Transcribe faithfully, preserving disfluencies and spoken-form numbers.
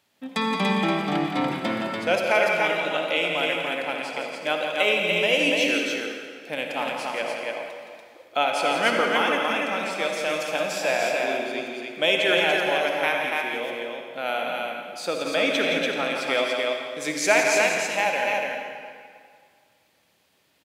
So that's pattern one of the A minor pentatonic scale. Now the A major pentatonic scale. Uh, so remember, minor pentatonic scale sounds kind of sad, bluesy. Major has more of a happy feel. Uh, so the major pentatonic scale is the exact same pattern